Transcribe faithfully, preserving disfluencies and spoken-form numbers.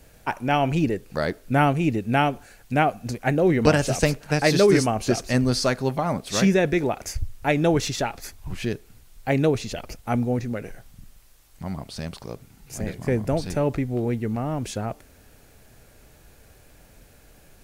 I, now I'm heated. Right. Now I'm heated. Now, now I know your mom. But at shops. the same, that's I know just your mom shops. This endless cycle of violence, right? She's at Big Lots. I know where she shops. Oh shit. I know where she shops. I'm going to murder her. My mom's Sam's Club. Sam, don't tell people where your mom shop.